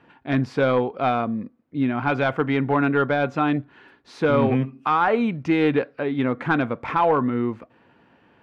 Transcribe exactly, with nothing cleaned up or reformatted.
And so, um, you know, how's that for being born under a bad sign? So mm-hmm. I did, a, you know, kind of a power move.